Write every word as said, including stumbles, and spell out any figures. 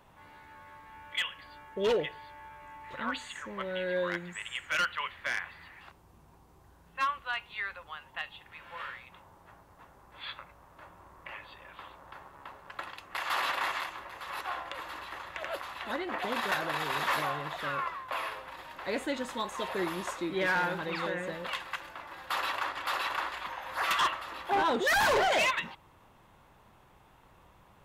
Felix, focus. Whatever secret weapon you're activating, you better do it fast. Sounds like you're the ones that should be worried. As if. Why didn't they grab any alien shit? I guess they just want stuff they're used to. Yeah, how to use it. Oh, no! Shit! Damn it!